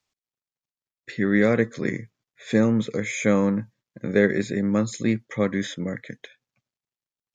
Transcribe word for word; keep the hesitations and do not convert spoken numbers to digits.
Periodically, films are shown and there is a monthly produce market.